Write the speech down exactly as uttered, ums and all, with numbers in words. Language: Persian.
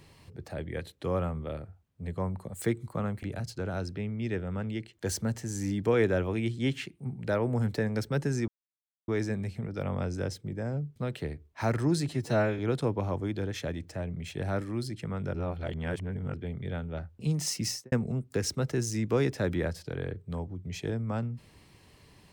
به طبیعت دارم و نگاه میکنم، فکر میکنم که طبیعت داره از بین میره و من یک قسمت زیبای در واقع یک در واقع مهمترین قسمت زیبای زندگیم رو دارم از دست میدم. اوکی، هر روزی که تغییرات آب و هوایی داره شدیدتر میشه، هر روزی که من در لگن اجنونیم از بین میرن و این سیستم، اون قسمت زیبای طبیعت داره نابود میشه، من